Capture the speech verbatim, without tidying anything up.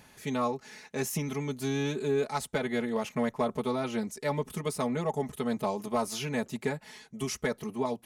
Afinal, a síndrome de uh, Asperger, eu acho que não é claro para toda a gente, é uma perturbação neurocomportamental de base genética do espectro do autismo